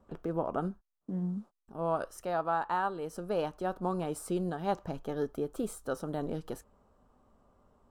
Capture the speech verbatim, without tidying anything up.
hjälp i vården. Mm. Och ska jag vara ärlig så vet jag att många i synnerhet pekar ut dietister som den yrkes.